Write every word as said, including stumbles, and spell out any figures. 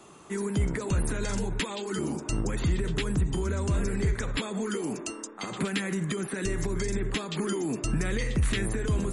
Uniga wa Salamu Paulo washire bondi bola wano neka Pablo hapa nali John Salevo bene Pablo nale sensero